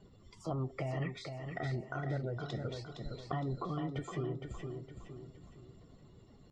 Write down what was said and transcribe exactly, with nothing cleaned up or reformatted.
some carrots and other vegetables. I'm going to feed.